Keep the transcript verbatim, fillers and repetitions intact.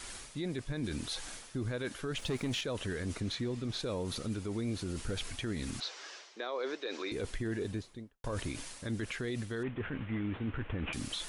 The Independents, who had at first taken shelter and concealed themselves under the wings of the Presbyterians, now evidently appeared a distinct party, and betrayed very different views and pretensions.